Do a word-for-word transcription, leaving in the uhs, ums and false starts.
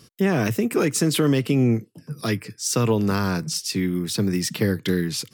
Yeah, I think like since we're making like subtle nods to some of these characters,